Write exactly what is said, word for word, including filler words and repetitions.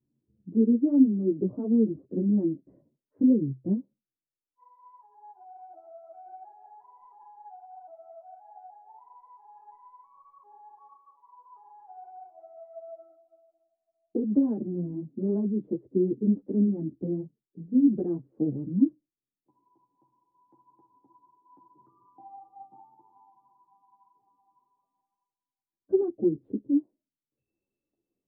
Деревянный духовой инструмент флейта, ударные мелодические инструменты вибрафон, колокольчики,